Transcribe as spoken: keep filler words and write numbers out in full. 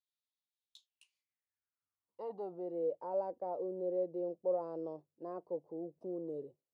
E dobere alaka unere dị mkpụrụ anọ n'akụkụ ukwu unere.